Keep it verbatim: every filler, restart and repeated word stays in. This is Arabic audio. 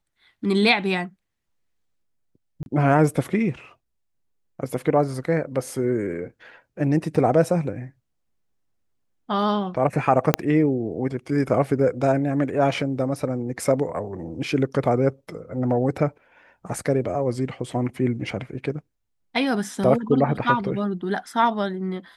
من اللعب يعني. ما هي عايز تفكير، عايز تفكير وعايز ذكاء، بس آه، ان انت تلعبها سهله يعني. اه. تعرفي حركات ايه و... وتبتدي تعرفي ده ده نعمل ايه عشان ده مثلا نكسبه، او نشيل القطعه ديت نموتها. عسكري بقى، وزير، حصان، فيل، مش عارف ايه كده. ايوه بس هو تعرفي كل واحد برضه صعب، وحركته ايه. برضه لا صعبة، لان